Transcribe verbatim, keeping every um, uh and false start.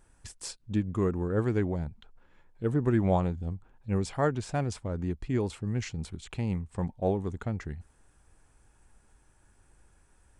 did good wherever they went. Everybody wanted them, and it was hard to satisfy the appeals for missions which came from all over the country.